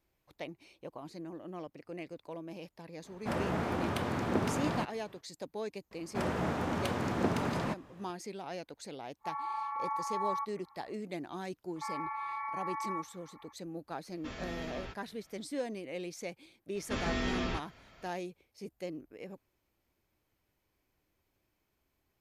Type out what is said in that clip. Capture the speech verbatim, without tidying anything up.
joka on se nolla pilkku neljäkymmentäkolme hehtaaria suurin piirtein. Siitä ajatuksesta poikettiin maan sillä ajatuksella, että, että se voisi tyydyttää yhden aikuisen ravitsemussuosituksen mukaisen kasvisten syönnin, eli se viisisataa grammaa tai sitten